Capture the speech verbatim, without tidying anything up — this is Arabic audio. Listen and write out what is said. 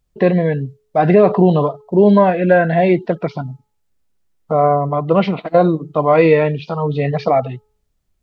ترم منه. بعد كده كورونا بقى، كورونا الى نهايه ثالثه سنه. فما قضيناش الحياه الطبيعيه يعني في ثانوي زي الناس العاديه.